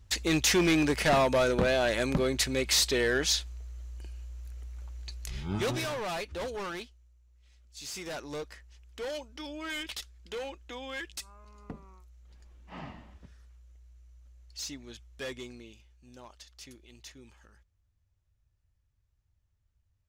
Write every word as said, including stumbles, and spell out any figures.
entombing the cow, by the way, I am going to make stairs. You'll be alright, don't worry. Did you see that look? Don't do it! Don't do it! She was begging me not to entomb her.